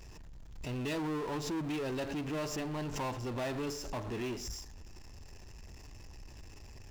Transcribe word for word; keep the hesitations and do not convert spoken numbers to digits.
And there will also be a lucky draw segment for survivors of the race.